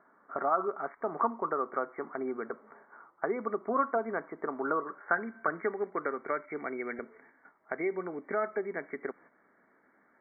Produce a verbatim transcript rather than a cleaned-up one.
ராகு அஷ்டமுகம் கொண்ட ருத்ராட்சியம் அணிய வேண்டும். அதே போன்று பூரட்டாதி நட்சத்திரம் உள்ளவர்கள் சனி பஞ்சமுகம் கொண்ட ருத்ராட்சியம் அணிய வேண்டும். அதே போன்று உத்திராட்டாதி நட்சத்திரம்